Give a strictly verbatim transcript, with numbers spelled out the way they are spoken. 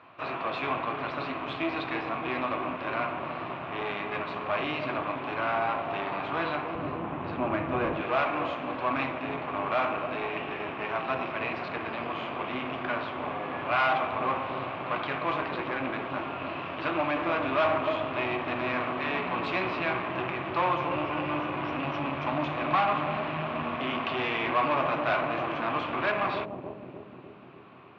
La situación, contra estas injusticias que están viviendo en la frontera eh, de nuestro país, en la frontera de Venezuela. Es el momento de ayudarnos mutuamente, de colaborar, de, de dejar las diferencias que tenemos políticas, o raza, o color, cualquier cosa que se quieran inventar. Es el momento de ayudarnos, de tener eh, conciencia de que todos somos, unos, somos, somos hermanos y que vamos a tratar de solucionar los problemas.